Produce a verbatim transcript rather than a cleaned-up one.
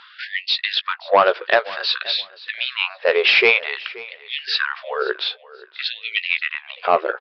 Words is but one of emphasis. The meaning that is shaded instead of words is illuminated in the other.